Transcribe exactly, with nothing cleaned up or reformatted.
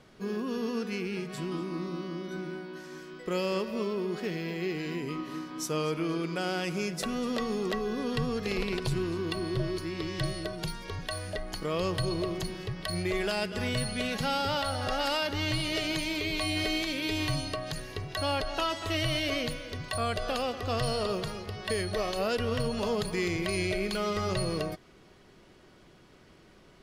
प्रभु हे सरू नाही झूरी झूरी प्रभु नीलाद्रि बिहारी कटके अटक हेबारु मोदीन।